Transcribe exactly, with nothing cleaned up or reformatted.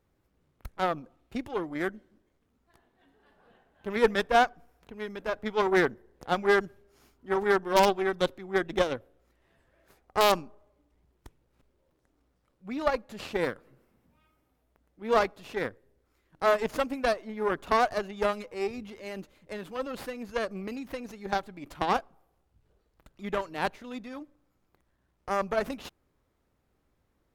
Um, people are weird. Can we admit that? Can we admit that? People are weird. I'm weird. You're weird. We're all weird. Let's be weird together. Um, we like to share. We like to share. Uh, it's something that you are taught as a young age, and, and it's one of those things that many things that you have to be taught, you don't naturally do. Um, but I think